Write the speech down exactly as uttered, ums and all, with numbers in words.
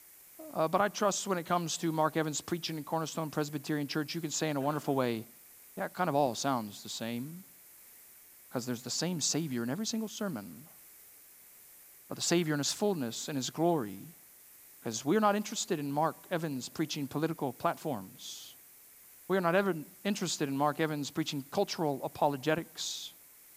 Uh, but I trust when it comes to Mark Evans preaching in Cornerstone Presbyterian Church, you can say in a wonderful way, yeah, it kind of all sounds the same. Because there's the same Savior in every single sermon. But the Savior in His fullness and His glory. Because we're not interested in Mark Evans preaching political platforms. We are not ever interested in Mark Evans preaching cultural apologetics.